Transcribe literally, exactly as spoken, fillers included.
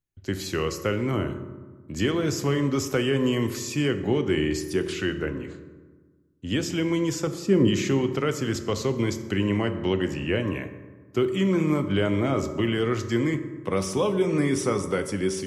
Ты все остальное, делая своим достоянием все годы, истекшие до них. Если мы не совсем еще утратили способность принимать благодеяния, то именно для нас были рождены прославленные создатели света.